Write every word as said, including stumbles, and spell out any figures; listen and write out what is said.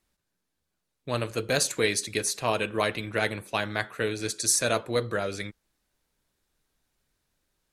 One of the best ways to get started writing Dragonfly macros is to set up web browsing.